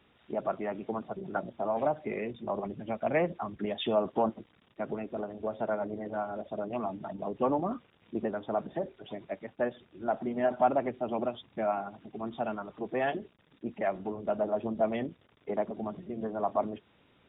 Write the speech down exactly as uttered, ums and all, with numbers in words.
i a partir d'aquí començaria la resta d'obres, que és l'urbanització del carrer, ampliació del pont que connecta l'avinguda Serra-Gallinera de Cerdanyola amb l'Autònoma i té tercer la P set. O sigui, aquesta és la primera part d'aquestes obres que començaran el proper any i que la voluntat de l'Ajuntament era que comencessin des de la part més